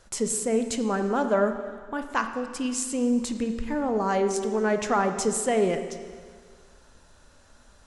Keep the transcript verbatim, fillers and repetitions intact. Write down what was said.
To say to my mother, my faculties seemed to be paralyzed when I tried to say it.